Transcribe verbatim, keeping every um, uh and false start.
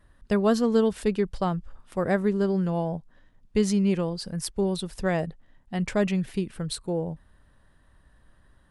There was a little figure plump for every little knoll, busy needles and spools of thread, and trudging feet from school.